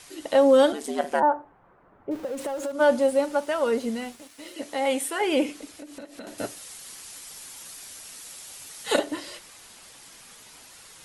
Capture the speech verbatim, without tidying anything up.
É um ano que Você já tá. tá, está usando de exemplo até hoje, né? É isso aí.